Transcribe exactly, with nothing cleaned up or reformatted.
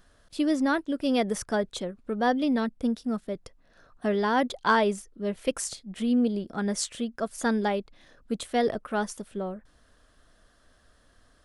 She was not looking at the sculpture, probably not thinking of it. Her large eyes were fixed dreamily on a streak of sunlight which fell across the floor.